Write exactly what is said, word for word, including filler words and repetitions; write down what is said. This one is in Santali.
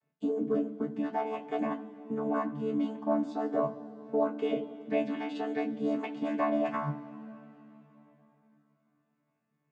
Ibu putih dari ekana, nuang gaming console do four K resolution रे game खेल डाले हैं।